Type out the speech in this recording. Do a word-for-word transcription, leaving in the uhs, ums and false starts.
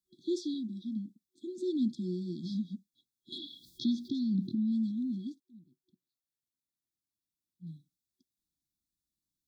사실 막 한 삼, 사 년 뒤에 비슷한 고민을 하나 했던 것 같아요. 네.